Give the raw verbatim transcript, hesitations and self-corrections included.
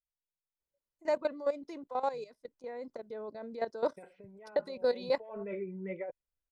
Da quel momento in poi effettivamente abbiamo cambiato Si è segnato un categoria. po' ne in nega